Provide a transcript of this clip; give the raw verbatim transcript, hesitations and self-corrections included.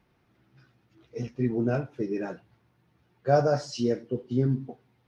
el Tribunal Federal cada cierto tiempo